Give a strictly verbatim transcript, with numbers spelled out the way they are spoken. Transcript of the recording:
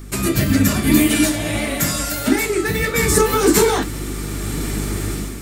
Ladies, let me make some noise. Come on.